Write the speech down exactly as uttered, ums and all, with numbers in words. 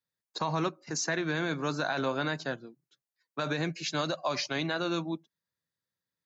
تا حالا پسری بهم ابراز علاقه نکرده بود و بهم پیشنهاد آشنایی نداده بود.